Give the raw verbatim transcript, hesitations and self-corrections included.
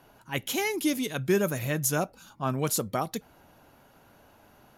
I can give you a bit of a heads up on what's about to